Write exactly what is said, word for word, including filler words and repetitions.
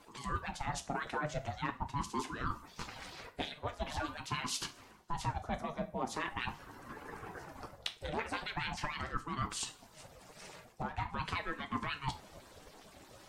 Do the test, but I encourage you to do the aqua test as well. And once you've done the test, let's have a quick look at what's happening. It looks like about three and a half minutes. But I've got my cameraman to bring me